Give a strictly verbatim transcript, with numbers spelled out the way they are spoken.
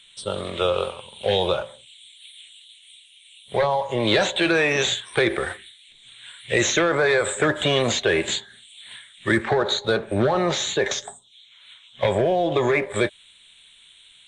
and uh, all of that. Well, in yesterday's paper, a survey of thirteen states reports that one-sixth of all the rape victims